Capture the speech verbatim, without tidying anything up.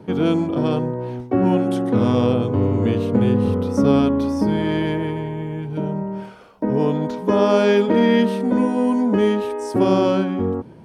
an und kann mich nicht satt sehen. Und weil ich nun nichts weiß,